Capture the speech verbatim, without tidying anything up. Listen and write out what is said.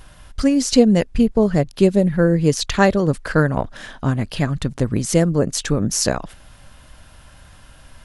pleased him that people had given her his title of colonel on account of the resemblance to himself.